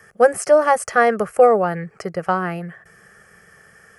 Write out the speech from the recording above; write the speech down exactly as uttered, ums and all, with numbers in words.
One still has time before one to divine.